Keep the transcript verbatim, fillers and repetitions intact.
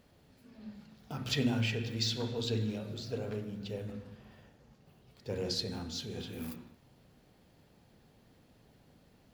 a přinášet vysvobození a uzdravení těm, které si nám svěřil.